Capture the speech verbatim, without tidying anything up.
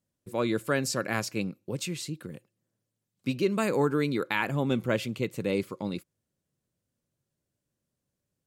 If all your friends start asking, what's your secret? Begin by ordering your at-home impression kit today for only